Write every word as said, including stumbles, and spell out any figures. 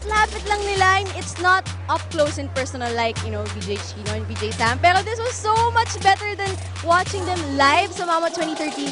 Lapit lang nila. It's not up close and personal like, you know, V J Chino and V J Sam. Pero this was so much better than watching them live sa Mama twenty thirteen.